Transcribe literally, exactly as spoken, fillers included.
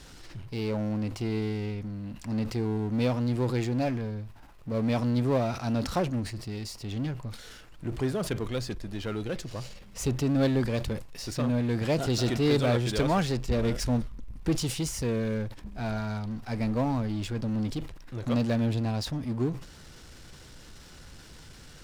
Et on était, on était au meilleur niveau régional, euh, bah, au meilleur niveau à, à notre âge, donc c'était, c'était génial, quoi. Le président à cette époque-là, c'était déjà Le Graët ou pas ? C'était Noël Le Graët, ouais. C'est ça. Noël Le Graët, ah, et j'étais, bah, justement, j'étais avec ouais. son petit-fils euh, à, à Guingamp, il jouait dans mon équipe. D'accord. On est de la même génération, Hugo.